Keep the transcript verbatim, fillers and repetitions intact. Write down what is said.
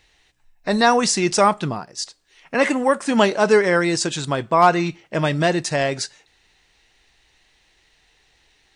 And now we see it's optimized. And I can work through my other areas such as my body and my meta tags